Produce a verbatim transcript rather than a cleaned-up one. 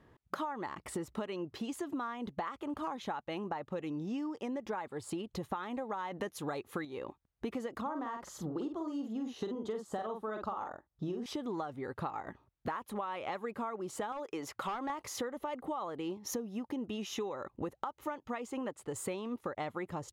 CarMax is putting peace of mind back in car shopping by putting you in the driver's seat to find a ride that's right for you. Because at CarMax, we believe you shouldn't just settle for a car. You should love your car. That's why every car we sell is CarMax certified quality, so you can be sure, with upfront pricing that's the same for every customer.